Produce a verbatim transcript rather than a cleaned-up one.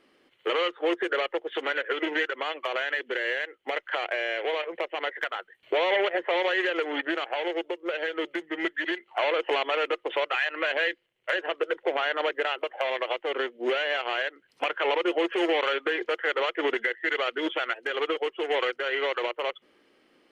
labadaas qoys dhibaato ku sameeyay xuduudii dhamaan qalaanay bireeyeen marka wala inta sameeyay ka dhacday wala wixii sababay la weydiina xooluhu dad ma ahayn oo dib ma jirin xoolo islaamada dadku soo dhaceen ma ahayn cid hadda dib ku hayna ma jiraan dad xoolo dhaqato reer guuray ahaayeen marka labadii qoys ugu horeeyay dadka dhibaato wada gaarsiin baad u saamaxday labadii qoys ugu horeeyay ayagoo dhibaato